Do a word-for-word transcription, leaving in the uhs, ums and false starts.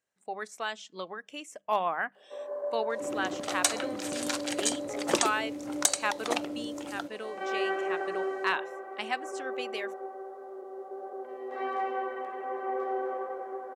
forward slash lowercase r forward slash capital Z eight five capital B capital J capital F. I have a survey there